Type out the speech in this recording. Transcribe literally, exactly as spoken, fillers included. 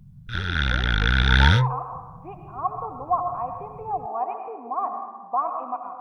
ᱡᱮ ᱟᱢ ᱫᱚ ᱱᱚᱣᱟ ᱟᱭᱴᱮᱢ ᱨᱮᱭᱟᱜ ᱳᱣᱟᱨᱮᱱᱴᱤ ᱢᱟᱱ ᱵᱟᱢ ᱮᱢᱟᱜᱼᱟ